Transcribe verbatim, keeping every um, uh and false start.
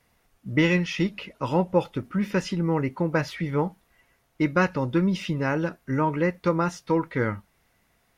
Berenchyk remporte plus facilement les combats suivants et bat en demi-finale l'Anglais Thomas Stalker.